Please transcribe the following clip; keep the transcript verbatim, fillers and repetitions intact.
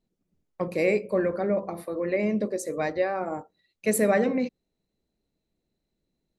Ok, colócalo a fuego lento, que se vaya, que se vayan